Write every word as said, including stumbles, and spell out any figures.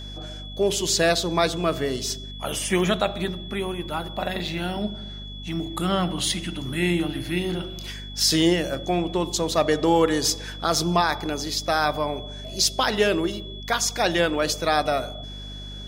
com sucesso mais uma vez. O senhor já está pedindo prioridade para a região de Mucambo, Sítio do Meio, Oliveira? Sim, como todos são sabedores, as máquinas estavam espalhando e cascalhando a estrada